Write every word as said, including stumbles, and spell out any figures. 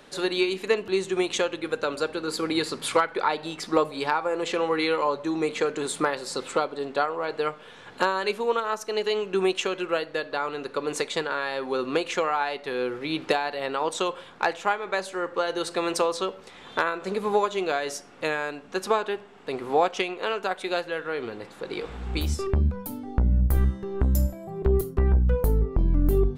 this video. If you then, please do make sure to give a thumbs up to this video, subscribe to iGeeks blog. We have an channel over here, or do make sure to smash the subscribe button down right there. And if you want to ask anything, do make sure to write that down in the comment section. I will make sure I to read that, and also I'll try my best to reply those comments also. And thank you for watching, guys, and that's about it. Thank you for watching, and I'll talk to you guys later in my next video. Peace.